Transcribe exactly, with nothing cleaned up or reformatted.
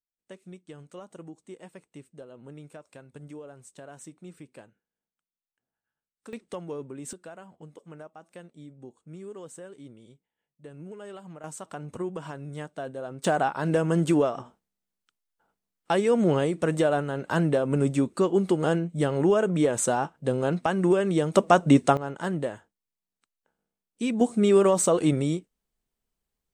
teknik yang telah terbukti efektif dalam meningkatkan penjualan secara signifikan. Klik tombol beli sekarang untuk mendapatkan e-book Neurosell ini dan mulailah merasakan perubahan nyata dalam cara Anda menjual. Ayo mulai perjalanan Anda menuju keuntungan yang luar biasa dengan panduan yang tepat di tangan Anda. E-book Neurosell ini